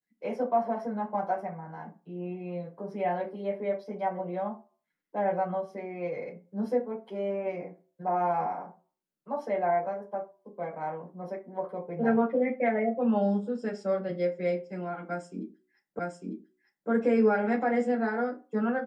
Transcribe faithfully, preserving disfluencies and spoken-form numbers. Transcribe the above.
Eso pasó hace unas cuantas semanas y considerando que Jeffrey Epstein ya murió, la verdad no sé, no sé por qué la, no sé, la verdad está súper raro. No sé vos qué Pero opináis. vos crees que haya como un sucesor de Jeffrey Epstein o algo así, o así. Porque igual me parece raro, yo no, re-